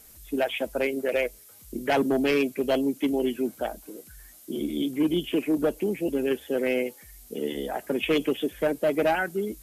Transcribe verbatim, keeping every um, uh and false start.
si lascia prendere dal momento, dall'ultimo risultato. Il, il giudizio sul Gattuso deve essere eh, a trecentosessanta gradi